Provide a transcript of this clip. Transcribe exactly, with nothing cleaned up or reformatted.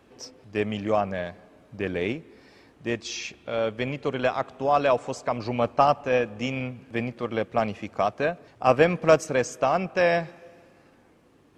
de milioane de lei. Deci veniturile actuale au fost cam jumătate din veniturile planificate. Avem plăți restante